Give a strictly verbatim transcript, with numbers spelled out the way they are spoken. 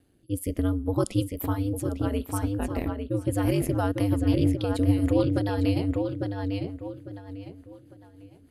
इसी तरह बहुत ही फाइन सा बारीक फाइन कट है, क्योंकि जाहिर सी बात है हमने इसके जो है रोल बनाने हैं रोल बनाने हैं रोल बनाने हैं रोल बनाने हैं